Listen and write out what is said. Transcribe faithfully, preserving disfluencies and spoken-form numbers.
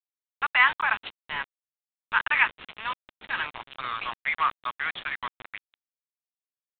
Vabbè, ancora c'è tempo. Ma ragazzi, non funziona ancora. No, no, prima la prima c'è di quattro minuti.